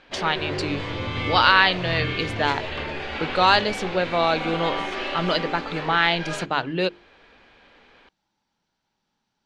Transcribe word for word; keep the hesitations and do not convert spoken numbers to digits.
trying to do. What I know is that regardless of whether you're not, I'm not in the back of your mind, it's about look.